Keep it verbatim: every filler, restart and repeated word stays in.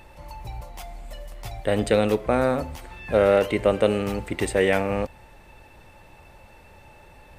Dan jangan lupa uh, ditonton video saya yang